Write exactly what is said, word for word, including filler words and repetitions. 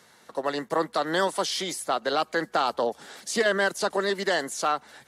come l'impronta neofascista dell'attentato sia emersa con evidenza